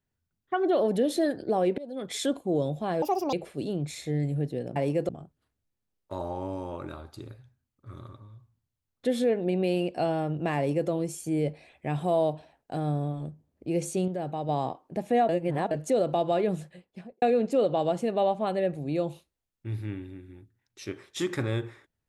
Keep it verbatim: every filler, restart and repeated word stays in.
他们就我觉得是老一辈的那种吃苦文化，说就是没苦硬吃，你会觉得买了一个懂吗？哦，了解，嗯，就是明明呃买了一个东西，然后嗯、呃一个新的包包，他非要给人家把旧的包包用，要要用旧的包包，新的包包放在那边不用。嗯哼嗯哼，是，其实可能。